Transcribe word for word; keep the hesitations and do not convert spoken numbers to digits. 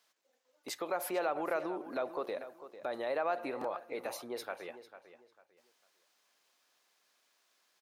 Diskografia laburra du laukoteak, baina erabat irmoa eta sinesgarria.